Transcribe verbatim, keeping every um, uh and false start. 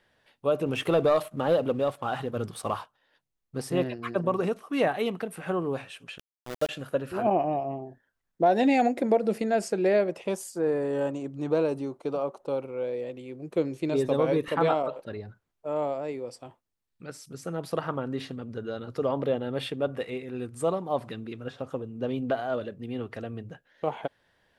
وقت المشكله بيقف معايا قبل ما يقف مع اهل بلده بصراحه. بس هي كانت حاجه برضه، امم هي طبيعي اي مكان في حلو والوحش، مش ما نقدرش نختلف في اه حاجه. اه اه بعدين هي ممكن برضو في ناس اللي هي بتحس آه، يعني ابن بلدي وكده اكتر، آه، يعني ممكن في ناس هي زي ما طبيعية بيتحمق طبيعة. اكتر يعني. اه ايوه صح. بس بس انا بصراحه ما عنديش المبدا ده، انا طول عمري انا ماشي بمبدا ايه، اللي اتظلم اقف جنبيه، ماليش علاقه بين ده مين بقى ولا ابن مين والكلام من ده. صح.